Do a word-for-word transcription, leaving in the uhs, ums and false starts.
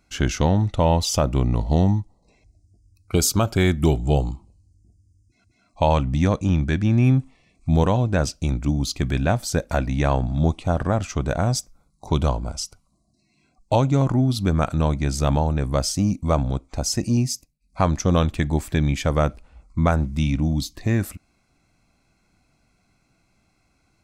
ششم تا صد و نهم قسمت دوم. حال بیا این ببینیم مراد از این روز که به لفظ الیوم مکرر شده است کدام است. آیا روز به معنای زمان وسیع و متسعی است همچنان که گفته می شود من دیروز طفل